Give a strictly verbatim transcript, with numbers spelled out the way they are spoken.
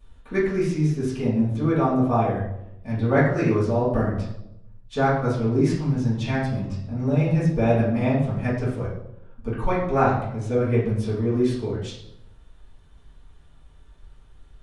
quickly seized the skin and threw it on the fire, and directly it was all burnt. Jack was released from his enchantment and lay in his bed a man from head to foot, but quite black as though he had been severely scorched.